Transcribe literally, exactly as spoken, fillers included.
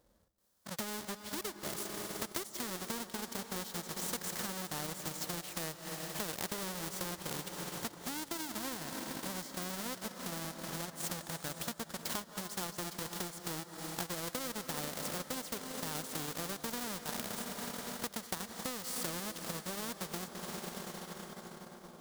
They repeated this, but this time they gave definitions of six common biases to ensure, hey, everyone on the same page. But even then, there was no agreement whatsoever. People could talk themselves into a case being availability bias, or base rate fallacy, or representative bias. But the fact there is so much overlap of these